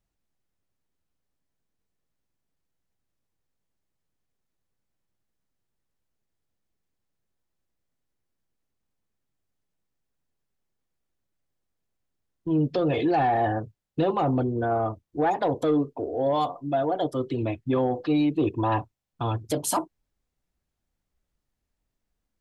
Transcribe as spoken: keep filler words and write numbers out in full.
Ừ, tôi nghĩ là nếu mà mình ờ, quá đầu tư của bà quá đầu tư tiền bạc vô cái việc mà ờ, chăm sóc